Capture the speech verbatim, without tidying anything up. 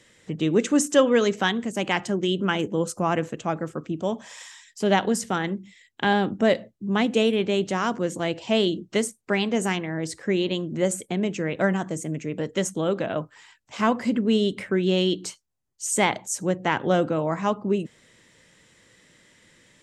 to do, which was still really fun because I got to lead my little squad of photographer people. So that was fun. Uh, but my day-to-day job was like, hey, this brand designer is creating this imagery, or not this imagery, but this logo. How could we create sets with that logo? Or how could we